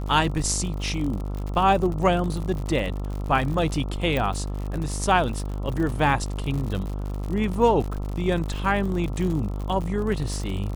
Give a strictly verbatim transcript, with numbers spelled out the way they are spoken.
I beseech you, by the realms of the dead, by mighty chaos and the silence of your vast kingdom, revoke the untimely doom of Eurydice.